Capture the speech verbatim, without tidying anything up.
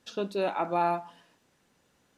Schritte, aber